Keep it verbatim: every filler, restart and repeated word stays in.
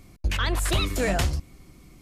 I'm see-through.